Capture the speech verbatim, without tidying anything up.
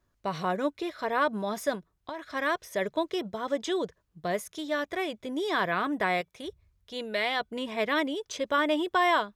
पहाड़ों के खराब मौसम और खराब सड़कों के बावजूद बस की यात्रा इतनी आरामदायक थी कि मैं अपनी हैरानी छिपा नहीं पाया।